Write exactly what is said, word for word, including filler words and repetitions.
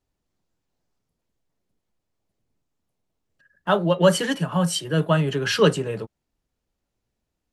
哎，我我其实挺好奇的，关于这个设计类的。